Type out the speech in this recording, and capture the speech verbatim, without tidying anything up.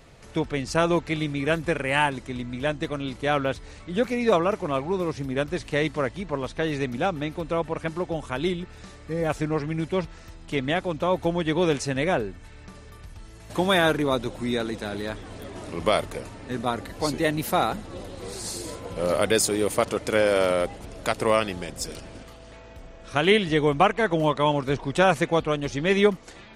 tu pensado que el inmigrante real, que el inmigrante con el que hablas. Y yo he querido hablar con algunos de los inmigrantes que hay por aquí, por las calles de Milán. Me he encontrado, por ejemplo, con Jalil eh, hace unos minutos, que me ha contado cómo llegó del Senegal. ¿Cómo è arrivato qui all'Italia? Il barca. Il barca. Quanti sì. anni fa? Uh, adesso io ho fatto tre, quattro anni e mezzo. Jalil llegó en barca, como acabamos de escuchar, hace cuatro años y medio.